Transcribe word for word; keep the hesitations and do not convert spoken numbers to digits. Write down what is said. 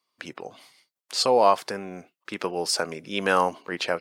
people. So often people will send me an email, reach out